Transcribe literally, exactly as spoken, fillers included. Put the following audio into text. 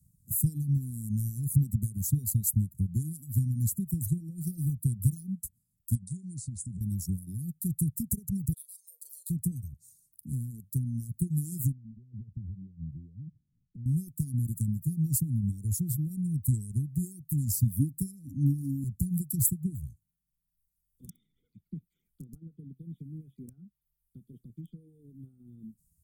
θέλαμε να έχουμε την παρουσία σας στην εκπομπή για να μας πείτε δύο λόγια για τον Τραμπ, την κίνηση στη Βενεζουέλα και το τι πρέπει να περιμένουμε από εδώ και τώρα. Ε, τον ακούμε ήδη να μιλάει για τη Γροιλανδία, ενώ τα αμερικανικά μέσα ενημέρωσης λένε ότι ο Ρούμπιο του εισηγείται να επέμβει και στην Κούβα. Θα βάλετε λοιπόν σε μία σειρά, θα προσπαθήσω να